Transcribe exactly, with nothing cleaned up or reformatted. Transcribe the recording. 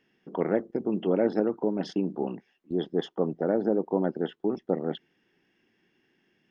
correcte puntuarà zero coma cinc punts i es descomptarà zero coma tres punts per resposta.